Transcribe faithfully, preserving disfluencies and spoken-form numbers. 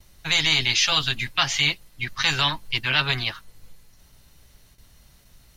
Révéler les choses du passé, du présent et de l'avenir.